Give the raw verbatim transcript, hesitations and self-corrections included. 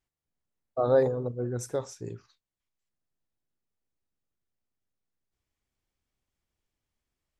Pareil, hein, Madagascar, c'est...